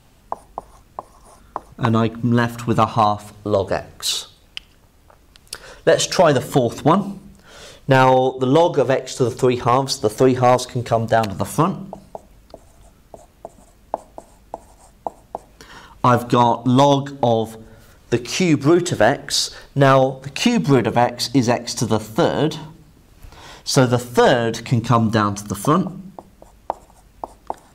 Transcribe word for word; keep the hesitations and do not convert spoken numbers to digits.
And I'm left with a half log x. Let's try the fourth one. Now the log of x to the three halves, the three halves can come down to the front. I've got log of the cube root of x. Now the cube root of x is x to the third. So the third can come down to the front.